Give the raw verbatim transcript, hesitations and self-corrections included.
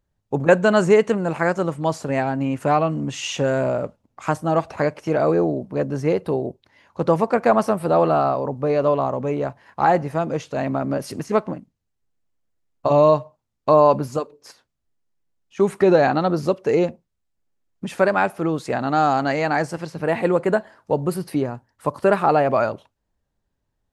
وبجد انا زهقت من الحاجات اللي في مصر، يعني فعلا مش حاسس ان انا رحت حاجات كتير قوي وبجد زهقت. وكنت بفكر كده مثلا في دولة أوروبية، دولة عربية عادي، فاهم؟ قشطة يعني، ما ما- سيبك من. اه اه بالظبط. شوف كده يعني انا بالظبط ايه، مش فارق معايا الفلوس، يعني انا انا ايه، انا عايز اسافر سفرية حلوة كده واتبسط فيها، فاقترح عليا بقى يلا.